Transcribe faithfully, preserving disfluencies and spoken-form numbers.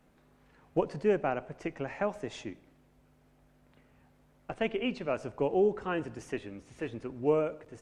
What to do about a particular health issue? I take it each of us have got all kinds of decisions, decisions at work,